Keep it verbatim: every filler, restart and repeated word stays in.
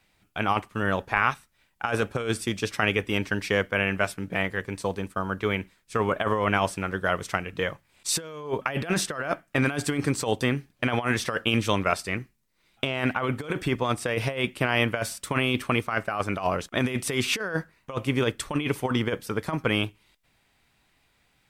an entrepreneurial path, as opposed to just trying to get the internship at an investment bank or a consulting firm or doing sort of what everyone else in undergrad was trying to do. So I had done a startup, and then I was doing consulting, and I wanted to start angel investing. And I would go to people and say, hey, can I invest twenty thousand dollars, twenty-five thousand dollars? And they'd say, sure, but I'll give you like twenty to forty bips of the company.